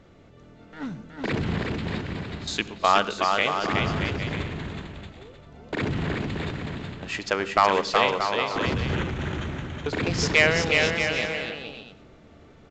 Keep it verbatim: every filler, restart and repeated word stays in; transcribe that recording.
Super bad at this game. I shoot every barrel of salt. It's getting scary.